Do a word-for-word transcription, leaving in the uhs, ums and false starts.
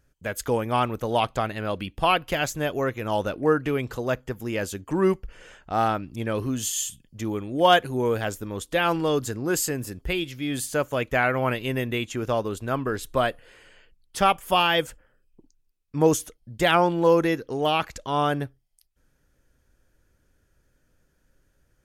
that's going on with the Locked On M L B Podcast Network and all that we're doing collectively as a group. Um, you know, who's doing what, who has the most downloads and listens and page views, stuff like that. I don't want to inundate you with all those numbers, but top five most downloaded Locked On